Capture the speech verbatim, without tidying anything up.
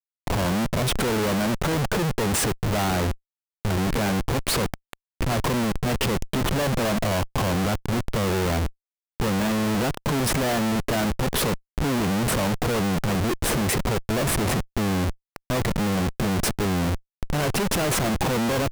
ของออสเตรเลียนั้นเพิ่มขึ้นเป็นสิบรายหลังการพบศพชาวคอมมิวนิสต์ในเขตกิฟแลนด์ตะวันออกของรัฐวิกตอเรียส่วนในรัฐควีนสแลนด์มีการพบศพผู้หญิงสองคนอายุสี่สิบหกและสี่สิบปีใกล้กับเมืองกิงสติงขณะที่ชายสามคนได้รับ